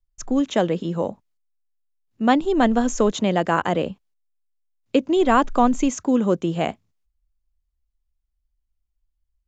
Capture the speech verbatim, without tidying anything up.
School चल रही हो। मन ही मन वह सोचने लगा, अरे इतनी रात कौन सी स्कूल होती है।